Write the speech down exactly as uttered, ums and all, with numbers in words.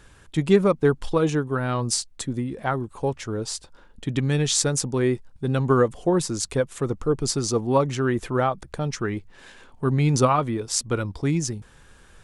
to give up their pleasure grounds to the agriculturist, to diminish sensibly the number of horses kept for the purposes of luxury throughout the country, were means obvious but unpleasing.